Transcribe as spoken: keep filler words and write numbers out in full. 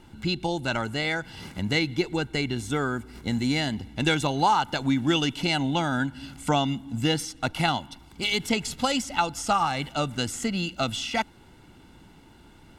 people that are there, and they get what they deserve in the end. And there's a lot that we really can learn from this account. It takes place outside of the city of Shechem.